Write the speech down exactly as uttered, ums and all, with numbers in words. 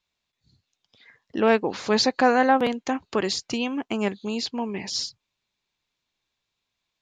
Luego fue sacada a la venta por Steam en el mismo mes.